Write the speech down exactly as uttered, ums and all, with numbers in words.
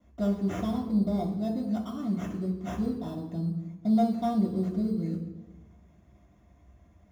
Darcy sat up in bed, rubbing her eyes to get the sleep out of them, and then found it was daybreak.